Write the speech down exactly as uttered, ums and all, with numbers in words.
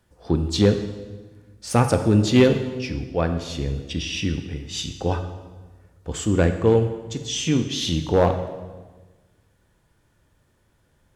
分钟，三十分钟就完成这首的诗歌。牧师来讲，这首诗歌